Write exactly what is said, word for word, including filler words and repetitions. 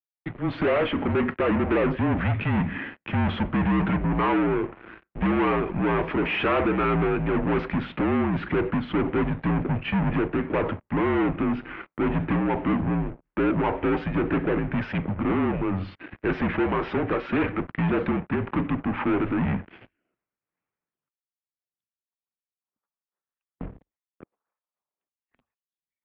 O que você acha? Como é que está aí no Brasil? Vi que, que o Superior Tribunal deu uma, uma afrouxada na, na, em algumas questões, que a pessoa pode ter um cultivo de até quatro plantas, pode ter uma, um, uma posse de até quarenta e cinco gramas. Essa informação está certa? Porque já tem um tempo que eu estou por fora daí.